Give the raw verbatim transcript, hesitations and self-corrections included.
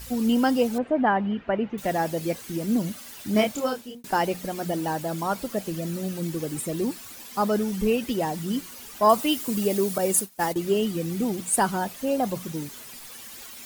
ನಿಮಗೆ ಹೊಸದಾಗಿ ಪರಿಚಿತರಾದ ವ್ಯಕ್ತಿಯನ್ನು ನೆಟ್ವರ್ಕಿಂಗ್ ಕಾರ್ಯಕ್ರಮದಲ್ಲಾದ ಮಾತುಕತೆಯನ್ನು ಮುಂದುವರಿಸಲು ಅವರು ಭೇಟಿಯಾಗಿ ಕಾಫಿ ಕುಡಿಯಲು ಬಯಸುತ್ತಾರೆಯೇ ಎಂದು ಸಹ ಕೇಳಬಹುದು.